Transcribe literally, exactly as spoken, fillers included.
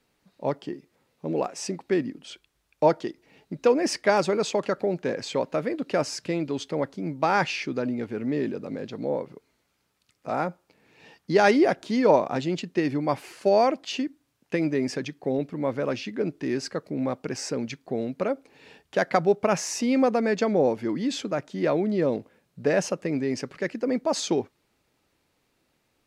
Ok, vamos lá, cinco períodos. Ok, então nesse caso, olha só o que acontece. Ó, tá vendo que as candles estão aqui embaixo da linha vermelha da média móvel? Tá? E aí aqui ó, a gente teve uma forte tendência de compra, uma vela gigantesca com uma pressão de compra, que acabou para cima da média móvel. Isso daqui é a união dessa tendência, porque aqui também passou.